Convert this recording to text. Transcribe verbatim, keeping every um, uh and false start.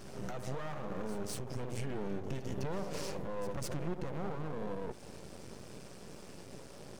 avoir euh, son point de vue euh, d'éditeur, euh, parce que notamment, hein,